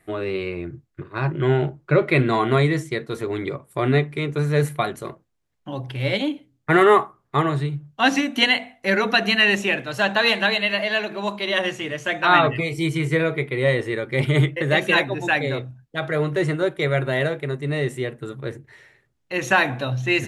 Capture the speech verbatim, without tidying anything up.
como de mar, no, creo que no, no hay desierto según yo. Pone que entonces es falso. Ok. Ah, no, no, ah, no, sí. Oh, sí, tiene, Europa tiene desierto. O sea, está bien, está bien, era, era lo que vos querías decir, Ah, ok, exactamente. sí, sí, sí, es lo que quería decir, ok. E- Pensaba que era Exacto, como exacto. que la pregunta diciendo que verdadero que no tiene desiertos, pues. Exacto, sí,